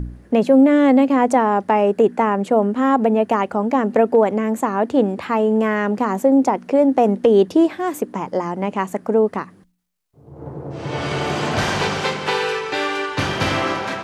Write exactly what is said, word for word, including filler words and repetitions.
ในช่วงหน้านะคะจะไปติดตามชมภาพบรรยากาศของการประกวดนางสาวถิ่นไทยงามค่ะซึ่งจัดขึ้นเป็นปีที่ห้าสิบแปดแล้วนะคะสักครู่ค่ะ